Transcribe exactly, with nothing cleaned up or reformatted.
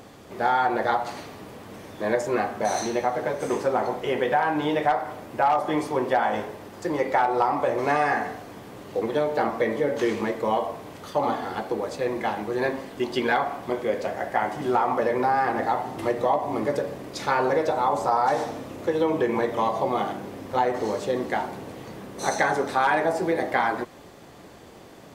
ด้านนะครับในลักษณะแบบนี้นะครับถ้ากระดูกสันหลังของเอ็นไปด้านนี้นะครับดาวสปริงส่วนใหญ่จะมีอาการล้ำไปข้างหน้าผมก็ต้องจำเป็นที่จะดึงไม้กอล์ฟเข้ามาหาตัวเช่นกันเพราะฉะนั้นจริงๆแล้วมันเกิดจากอาการที่ล้ำไปข้างหน้านะครับไม้กอล์ฟมันก็จะชันแล้วก็จะเอาซ้ายก็จะต้องดึงไม้กอล์ฟเข้ามาใกล้ตัวเช่นกันอาการสุดท้ายนะครับซึ่งเป็นอาการ